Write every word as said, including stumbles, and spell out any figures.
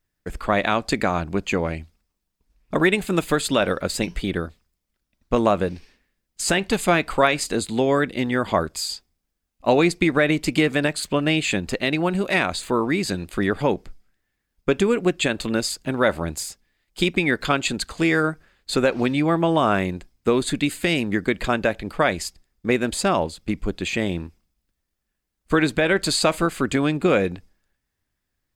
Cry out to God with joy. A reading from the first letter of Saint Peter. Beloved, sanctify Christ as Lord in your hearts. Always be ready to give an explanation to anyone who asks for a reason for your hope. But do it with gentleness and reverence, keeping your conscience clear, so that when you are maligned, those who defame your good conduct in Christ may themselves be put to shame. For it is better to suffer for doing good,